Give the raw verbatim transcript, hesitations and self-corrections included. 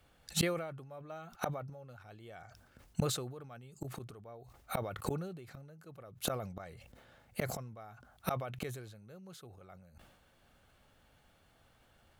जेवरा दुमाब्ला आबाद मावनो हालिया, मोसौ बोरमानि उफुद्रुबाव आबादखौनो दैखांनो गोब्राब जालांबाय। एखनबा आबाद गेजेरजोंनो मोसौ होलाङो।